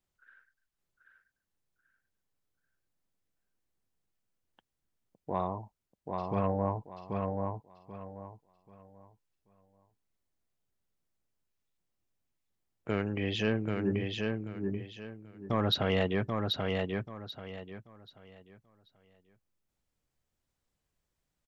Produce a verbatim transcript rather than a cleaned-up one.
Wow, wow, Wow, wow, wow, wow, wow, wow, wow, wow, wow, wow. Condition, condition, condition, no lo sabía yo, no lo sabía yo, no lo sabía yo, no lo sabía yo, no lo sabía yo.